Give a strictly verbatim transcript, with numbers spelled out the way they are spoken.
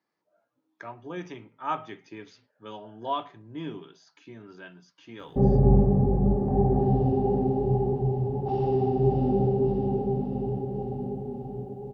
Completing objectives will unlock new skins and skills.